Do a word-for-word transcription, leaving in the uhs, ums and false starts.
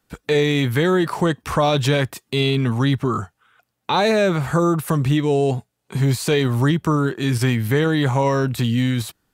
a very quick project in Reaper. I have heard from people who say Reaper is a very hard to use